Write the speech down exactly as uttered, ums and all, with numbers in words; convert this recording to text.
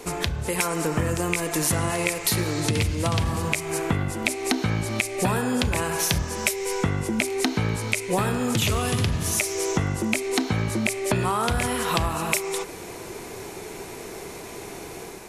behind the rhythm, a desire to belong. One mask, one choice, my heart.